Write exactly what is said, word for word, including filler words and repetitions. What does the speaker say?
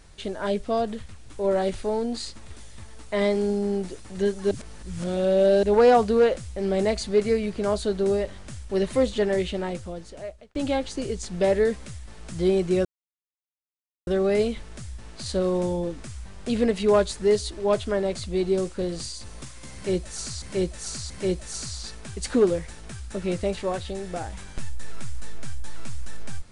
an iPod or iPhones, and the the uh, the way I'll do it in my next video, you can also do it with the first generation iPods. I, I think actually it's better than the other way. So even if you watch this, watch my next video, because it's it's it's it's cooler. Okay, thanks for watching. Bye.